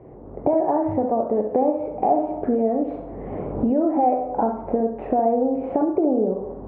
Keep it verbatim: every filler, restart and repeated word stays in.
Tell us about the best experience you had after trying something new.